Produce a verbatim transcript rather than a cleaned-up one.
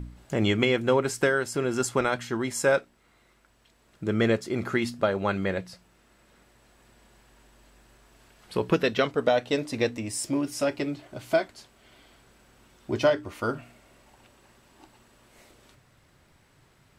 And you may have noticed there, as soon as this one actually reset, the minutes increased by one minute. So I'll put that jumper back in to get the smooth second effect, which I prefer.